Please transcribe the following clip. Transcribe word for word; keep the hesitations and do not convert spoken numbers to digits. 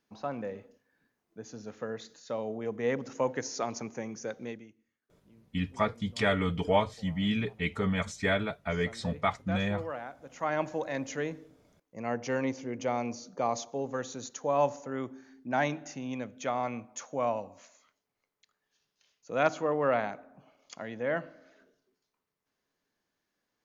Sunday, this is the first, so we'll be able to focus on some things that maybe. Il pratiqua le droit civil et commercial avec son partenaire. The triumphal entry in our journey through John's Gospel, verses twelve through nineteen of John twelve. So that's where we're at. Are you there?